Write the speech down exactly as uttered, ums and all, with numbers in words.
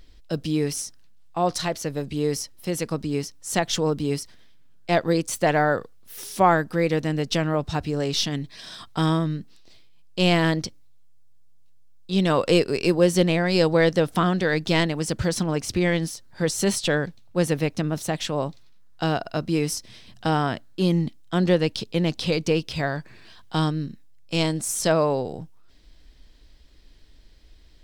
abuse, all types of abuse, physical abuse, sexual abuse, at rates that are far greater than the general population. Um, and, you know, it it was an area where the founder, again, it was a personal experience. Her sister was a victim of sexual uh, abuse uh, in under the in a care, daycare. Um, and so